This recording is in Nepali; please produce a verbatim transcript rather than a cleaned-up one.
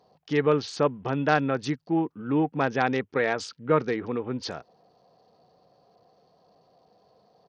केवल सबभन्दा नजिकको लोकमा जाने प्रयास गर्दै हुनुहुन्छ।